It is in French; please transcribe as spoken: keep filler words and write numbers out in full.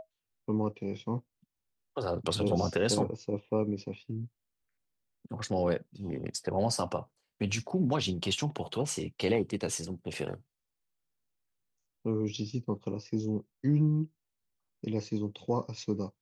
Vraiment intéressant. Ça, ça c'est Sa, vraiment intéressant. sa, sa femme et sa fille. Franchement, ouais, mais c'était vraiment sympa. Mais du coup, moi, j'ai une question pour toi, c'est quelle a été ta saison préférée? Euh, j'hésite entre la saison un et la saison trois à Soda.